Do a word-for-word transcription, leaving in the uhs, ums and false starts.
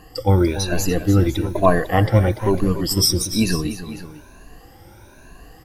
The Aureus has the ability to acquire antimicrobial resistance easily.